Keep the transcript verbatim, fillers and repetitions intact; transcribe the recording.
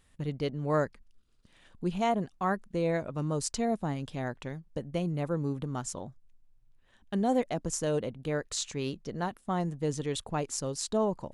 but it didn't work. We had an arc there of a most terrifying character, but they never moved a muscle. Another episode at Garrick Street did not find the visitors quite so stoical.